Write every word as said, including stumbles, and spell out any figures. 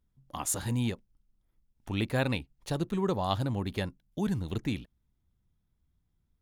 അസഹനീയം! പുള്ളിക്കാരനെ ചതുപ്പിലൂടെ വാഹനമോടിക്കാൻ ഒരു നിവൃത്തിയില്ല.